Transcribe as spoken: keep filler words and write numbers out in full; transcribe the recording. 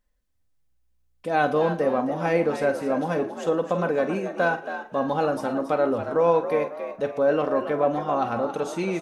¿Que ¿A dónde vamos a ir? O sea, si vamos a ir solo para Margarita, vamos a lanzarnos para Los Roques, después de Los Roques vamos a bajar a otro sitio.